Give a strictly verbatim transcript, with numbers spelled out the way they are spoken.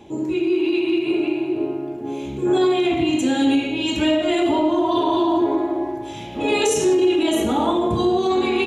나의 비전이 되고 예수님의 성품이